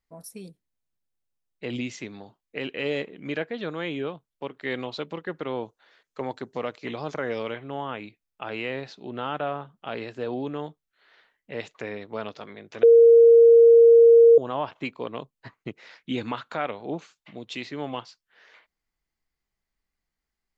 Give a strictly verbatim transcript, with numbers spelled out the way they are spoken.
Oh, sí. Elísimo. El, eh, mira que yo no he ido, porque no sé por qué, pero como que por aquí los alrededores no hay. Ahí es Unara, ahí es de uno. Este, bueno, también tenemos un abastico, ¿no? Y es más caro, uf, muchísimo más.